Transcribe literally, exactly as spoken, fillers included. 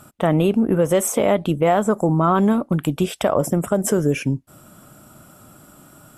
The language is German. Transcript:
Daneben übersetzte er diverse Romane und Gedichte aus dem Französischen.